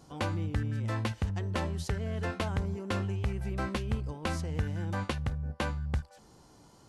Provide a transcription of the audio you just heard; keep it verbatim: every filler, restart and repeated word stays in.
on me. And now you said goodbye, you know leaving me, oh Sam.